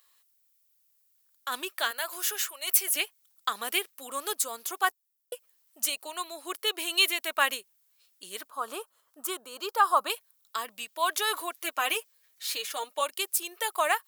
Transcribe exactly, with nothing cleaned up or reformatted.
আমি কানাঘুষো শুনেছি যে আমাদের পুরনো যন্ত্রপাতি যে কোনো মুহূর্তে ভেঙে যেতে পারে। এর ফলে যে দেরিটা হবে আর বিপর্যয় ঘটতে পারে সে সম্পর্কে চিন্তা করা